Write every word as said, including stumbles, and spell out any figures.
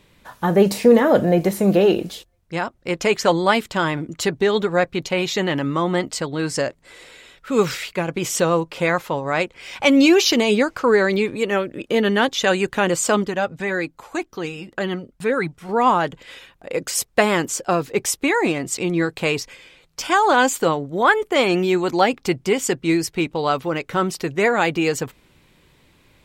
uh, they tune out and they disengage. Yeah, it takes a lifetime to build a reputation and a moment to lose it. Whew, you got to be so careful, right? And you, Shanae, your career, and you, you know, in a nutshell, you kind of summed it up very quickly in a very broad expanse of experience in your case. Tell us the one thing you would like to disabuse people of when it comes to their ideas of